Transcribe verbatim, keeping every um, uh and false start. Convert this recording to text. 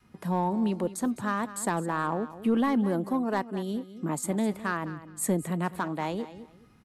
ท้องมีบทสัมภาษณ์สาวลาวอยู่หลายเมืองของรัฐนี้มาเสนอทานเชิญท่านรับฟังได้